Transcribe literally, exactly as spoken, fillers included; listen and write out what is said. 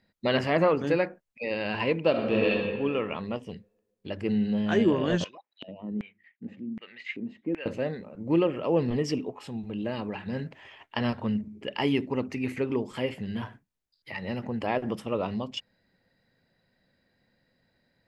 ما انا ساعتها قلت فاهم؟ لك آه، هيبدأ بكولر عامة. لكن ايوه آه، ماشي. يعني مش مش مش كده فاهم. جولر اول ما نزل اقسم بالله يا عبد الرحمن، انا كنت اي كرة بتيجي في رجله وخايف منها. يعني انا كنت قاعد بتفرج على الماتش.